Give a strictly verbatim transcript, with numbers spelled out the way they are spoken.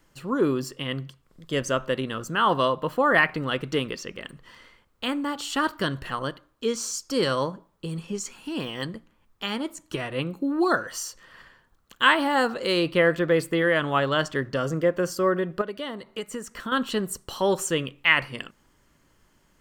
ruse and gives up that he knows Malvo before acting like a dingus again. And that shotgun pellet is still in his hand, and it's getting worse. I have a character-based theory on why Lester doesn't get this sorted, but again, it's his conscience pulsing at him.